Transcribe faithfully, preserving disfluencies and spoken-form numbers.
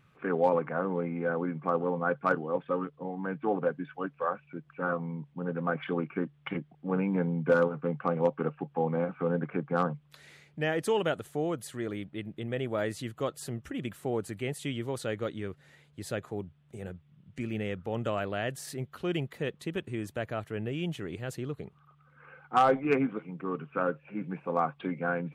a fair while ago. We uh, we didn't play well and they played well. So I mean, it's all about this week for us. It's, um, we need to make sure we keep keep winning, and uh, we've been playing a lot better football now, so we need to keep going. Now, it's all about the forwards, really, in, in many ways. You've got some pretty big forwards against you. You've also got your, your so-called, you know, billionaire Bondi lads, including Kurt Tippett, who's back after a knee injury. How's he looking? Uh, yeah, he's looking good. So he's missed the last two games